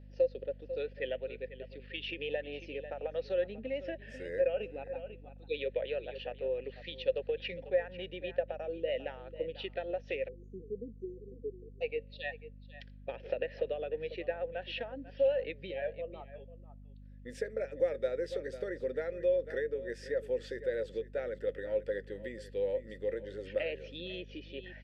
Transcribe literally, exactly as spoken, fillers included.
So, soprattutto se lavori per questi uffici milanesi che parlano solo in inglese, sì. Però riguarda il fatto che io poi ho lasciato l'ufficio dopo cinque anni di vita parallela, comicità alla sera. E che c'è? Basta, adesso do alla comicità una chance e via, è mollato. Mi sembra, guarda, adesso che sto ricordando, credo che sia forse Italia's Got Talent la prima volta che ti ho visto, mi correggi se sbaglio. Eh sì, sì, sì.